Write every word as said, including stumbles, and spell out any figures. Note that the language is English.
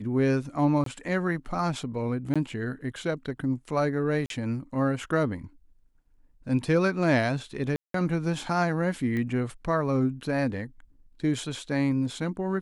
with almost every possible adventure except a conflagration or a scrubbing, until at last it had come to this high refuge of Parload's attic to sustain the simple